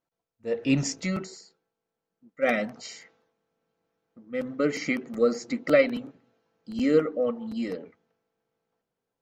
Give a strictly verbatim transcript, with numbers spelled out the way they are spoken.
The Institute's branch membership was declining year on year.